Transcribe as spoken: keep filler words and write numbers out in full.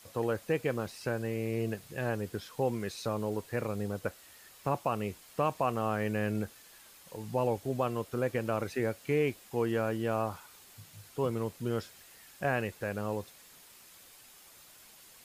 olleet tekemässä, niin äänityshommissa on ollut herran nimeltä Tapani Tapanainen, valokuvannut legendaarisia keikkoja ja toiminut myös äänittäjänä, ollut